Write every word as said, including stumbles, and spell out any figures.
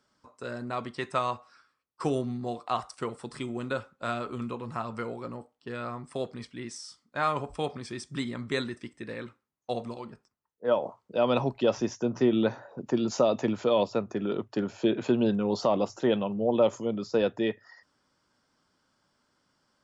att eh, Naby Keita kommer att få förtroende eh, under den här våren och eh, förhoppningsvis, ja, förhoppningsvis bli en väldigt viktig del av laget. Ja, jag menar hockeyassisten till till till ja, sen till upp till Firmino och Salas tre noll mål, där får vi ändå säga att det